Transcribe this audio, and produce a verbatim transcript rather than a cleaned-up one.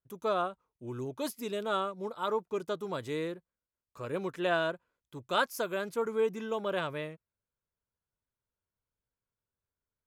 तुका उलोवंकच दिलेंना म्हूण आरोप करता तूं म्हाजेर? खरें म्हुटल्यार तुकाच सगळ्यांत चड वेळ दिल्लो मरे हावें.